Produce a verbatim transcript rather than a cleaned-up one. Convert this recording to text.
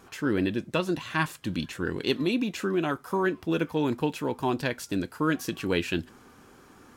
true, and it doesn't have to be true. It may be true in our current political and cultural context, in the current situation,